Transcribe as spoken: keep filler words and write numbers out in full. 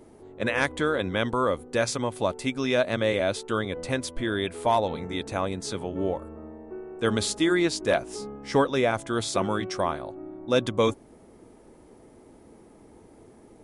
an actor and member of Decima Flottiglia M A S during a tense period following the Italian Civil War. Their mysterious deaths, shortly after a summary trial, led to both